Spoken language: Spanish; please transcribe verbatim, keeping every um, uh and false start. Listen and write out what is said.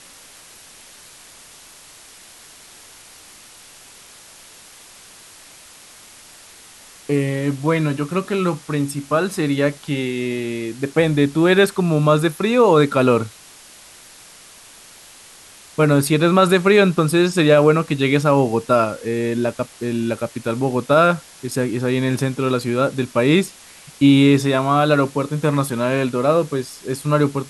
Eh, bueno, yo creo que lo principal sería que depende, ¿tú eres como más de frío o de calor? Bueno, si eres más de frío, entonces sería bueno que llegues a Bogotá, eh, la, cap- eh, la capital Bogotá, es ahí, es ahí en el centro de la ciudad, del país, y se llama el Aeropuerto Internacional del Dorado, pues es un aeropuerto